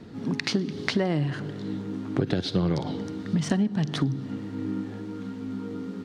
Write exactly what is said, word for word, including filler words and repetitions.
clair. But that's not all. Mais ça n'est pas tout.